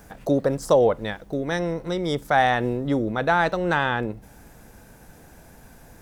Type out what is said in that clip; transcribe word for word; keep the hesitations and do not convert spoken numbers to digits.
กูเป็นโสดเนี่ยกูแม่งไม่มีแฟนอยู่มาได้ต้องนาน